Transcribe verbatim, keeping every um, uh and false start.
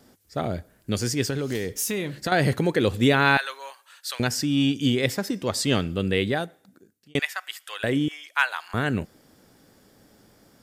¿sabes? No sé si eso es lo que... Sí. ¿Sabes? Es como que los diálogos son así. Y esa situación donde ella tiene esa pistola ahí a la mano.